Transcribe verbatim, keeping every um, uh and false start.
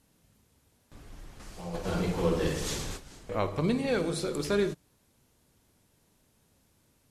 A pa meni je v stvari